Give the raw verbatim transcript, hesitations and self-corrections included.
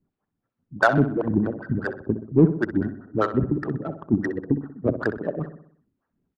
Damit werden die Menschenrechte durchgedrückt, vermittelt und abgewertet, was das erst.